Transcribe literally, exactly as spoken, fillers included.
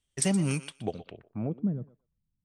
Mas é muito bom, pô. Muito melhor.